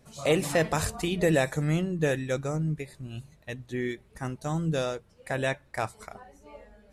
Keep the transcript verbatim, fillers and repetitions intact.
Elle fait partie de la commune de Logon-Birny et du canton de Calac-Cafra.